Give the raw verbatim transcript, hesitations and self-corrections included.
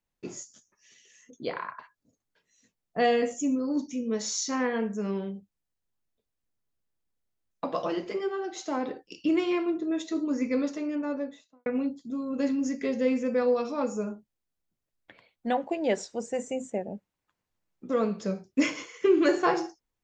Isso. Yeah. Assim, uh, o meu último machado. Opa, olha, tenho andado a gostar, e nem é muito o meu estilo de música, mas tenho andado a gostar muito do, das músicas da Isabel La Rosa. Não conheço, vou ser sincera. Pronto, mas faz